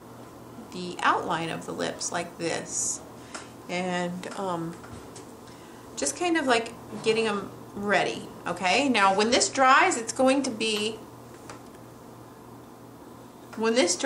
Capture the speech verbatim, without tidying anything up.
the outline of the lips like this, and um, just kind of like getting them ready. Okay, now when this dries, it's going to be when this